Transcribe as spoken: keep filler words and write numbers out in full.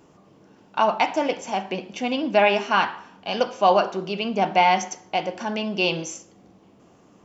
our athletes have been training very hard and look forward to giving their best at the coming Games